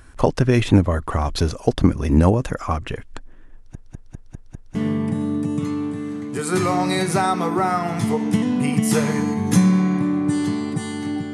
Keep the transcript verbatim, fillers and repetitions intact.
Cultivation of our crops is ultimately no other object. Just as long as I'm around for Pete's sake.